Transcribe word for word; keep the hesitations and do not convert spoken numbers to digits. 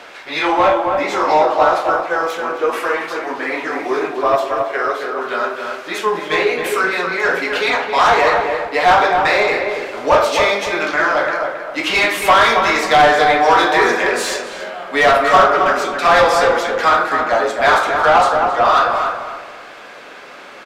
And you know what? These are all plaster of Paris window frames that were made here, wood and plaster of Paris that were done. These were made for him here. If you can't buy it, you have it made. And what's changed in America? You can't find these guys anymore to do this. We have carpenters and tile setters and concrete guys. Master craftsmen are gone.